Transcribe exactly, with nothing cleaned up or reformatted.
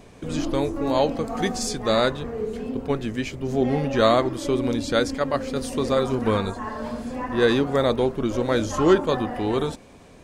Eles estão com alta criticidade do ponto de vista do volume de água dos seus mananciais que abastecem suas áreas urbanas. E aí o governador autorizou mais oito adutoras.